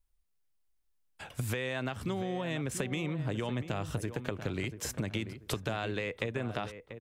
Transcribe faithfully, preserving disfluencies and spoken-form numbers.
ואנחנו מסיימים היום את החזית הכלכלית. נגיד תודה לעדן רך